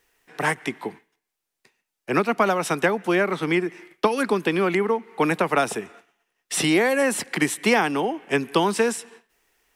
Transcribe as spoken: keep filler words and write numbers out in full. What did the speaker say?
práctico. En otras palabras, Santiago podía resumir todo el contenido del libro con esta frase: si eres cristiano, entonces